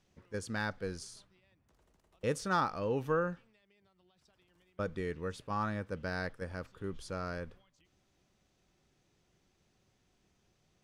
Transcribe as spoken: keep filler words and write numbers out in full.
This map is... It's not over. But, dude, we're spawning at the back. They have coop side.